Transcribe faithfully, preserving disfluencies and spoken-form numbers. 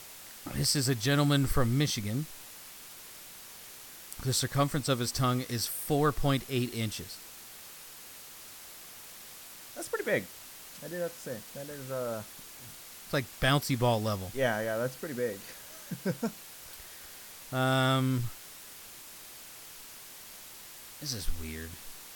This is a gentleman from Michigan. The circumference of his tongue is four point eight inches. That's pretty big. I did have to say. That is, uh... It's like bouncy ball level. Yeah, yeah, that's pretty big. um... This is weird.